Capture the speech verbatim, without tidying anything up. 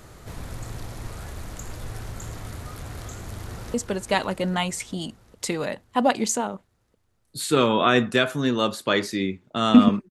But it's got like a nice heat to it. How about yourself? So I definitely love spicy. Um,